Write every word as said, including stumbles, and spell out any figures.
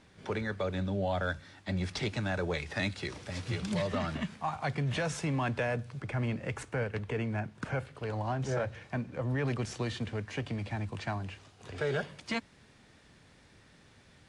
putting your boat in the water, and you've taken that away. Thank you. Thank you. Well done. I, I can just see my dad becoming an expert at getting that perfectly aligned, yeah. so, and a really good solution to a tricky mechanical challenge. Tina?